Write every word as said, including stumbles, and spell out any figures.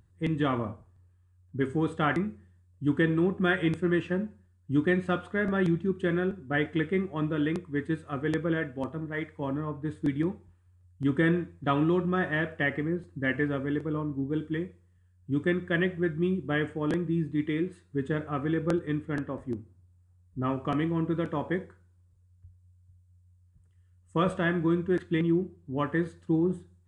in Java. Before starting, you can note my information. You can subscribe my YouTube channel by clicking on the link which is available at bottom right corner of this video. You can download my app TechImage that is available on Google Play. You can connect with me by following these details which are available in front of you. Now coming on to the topic. First I am going to explain you what is throws